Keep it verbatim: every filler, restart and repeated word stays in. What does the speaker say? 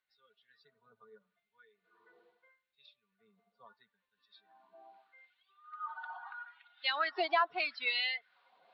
所有支持谢霆锋的朋友，我会继续努力做好自己本分，谢谢。两位最佳配角